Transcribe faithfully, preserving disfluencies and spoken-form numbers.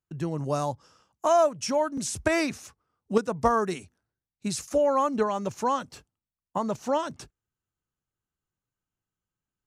doing well. Oh, Jordan Spieth with a birdie. He's four under on the front. On the front.